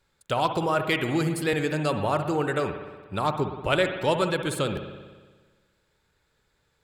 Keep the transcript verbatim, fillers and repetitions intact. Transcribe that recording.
Stock market ఊహించలేని విధంగా మారుతూ ఉండడం నాకు భలే కోపం తెప్పిస్తోంది.